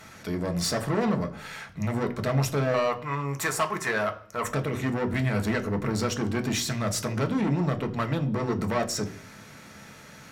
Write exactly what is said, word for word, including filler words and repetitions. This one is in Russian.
Ивана Сафронова, вот, потому что м, те события, в которых его обвиняют, якобы произошли в две тысячи семнадцатом году, ему на тот момент было двадцать